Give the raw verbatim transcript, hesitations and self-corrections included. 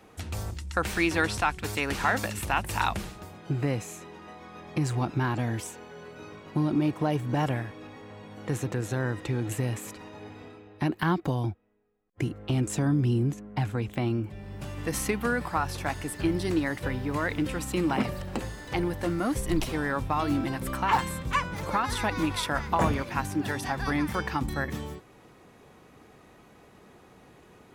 Her freezer stocked with Daily Harvest, that's how. This is what matters. Will it make life better? Does it deserve to exist? At Apple, the answer means everything. The Subaru Crosstrek is engineered for your interesting life. And with the most interior volume in its class, Crosstrek makes sure all your passengers have room for comfort.